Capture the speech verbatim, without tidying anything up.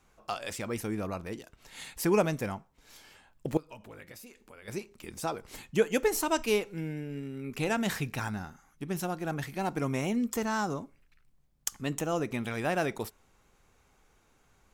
si habéis oído hablar de ella. Seguramente no. O puede, o puede que sí, puede que sí, quién sabe. Yo, yo pensaba que, mmm, que era mexicana. Yo pensaba que era mexicana, pero me he enterado, me he enterado de que en realidad era de Costa